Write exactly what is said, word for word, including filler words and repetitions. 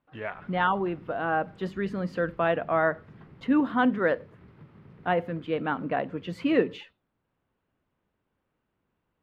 Yeah. Now we've uh, just recently certified our two hundredth I F M G A mountain guide, which is huge.